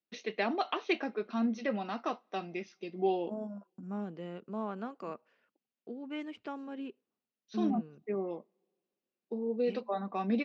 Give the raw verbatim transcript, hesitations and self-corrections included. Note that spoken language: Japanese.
してて、あんま汗かく感じでもなかったんですけど。ああ、まあね、まあ、なんか、欧米の人あんまりうそうなんでん。すよ。欧米とえ。かなんかアメリ